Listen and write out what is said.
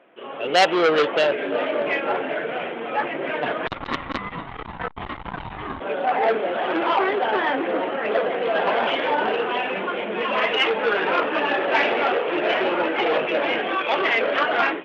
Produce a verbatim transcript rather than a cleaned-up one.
I love you, Aretha. Okay.